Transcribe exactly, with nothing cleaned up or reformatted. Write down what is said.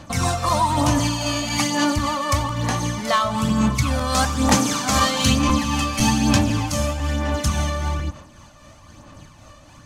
Cô liêu lòng chợt thấy